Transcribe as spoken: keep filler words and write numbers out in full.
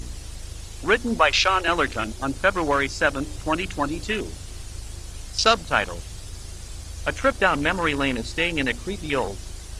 Written by Sean Ellerton on February seventh, twenty twenty-two. Subtitle: A trip down memory lane of staying in a creepy old